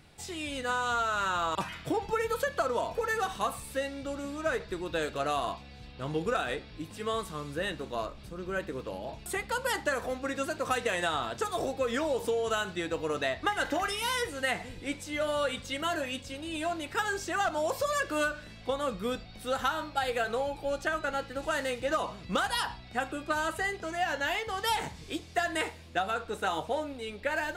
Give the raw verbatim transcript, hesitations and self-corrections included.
しいなあ。コンプリートセットあるわ。これがはっせんドルぐらいってことやから、何本ぐらい ?いちまんさんぜんえんとか、それぐらいってこと？せっかくやったらコンプリートセット買いたいな。ちょっとここ要相談っていうところで。まあまあ、とりあえずね、一応いちまるいちにーよんに関してはもうおそらく、このグッズ販売が濃厚ちゃうかなってとこやねんけど、まだ ひゃくパーセント ではないので、一旦ね、ダファックさん本人からの